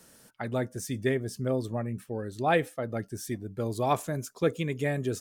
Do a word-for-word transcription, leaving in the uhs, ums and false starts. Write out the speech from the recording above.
I'd like to see Davis Mills running for his life. I'd like to see the Bills offense clicking again, just